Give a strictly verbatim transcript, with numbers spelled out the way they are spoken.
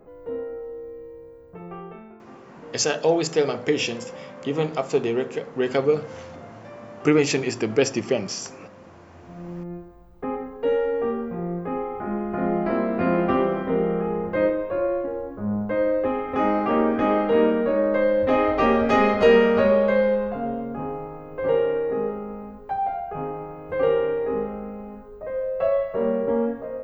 As I always tell my patients, even after they rec recover, prevention is the best defense.